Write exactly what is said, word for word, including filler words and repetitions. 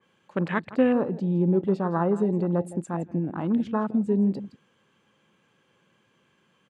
Kontakte, die möglicherweise in den letzten Zeiten eingeschlafen sind,